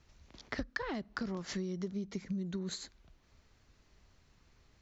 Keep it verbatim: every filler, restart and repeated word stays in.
какая кровь у ядовитых медуз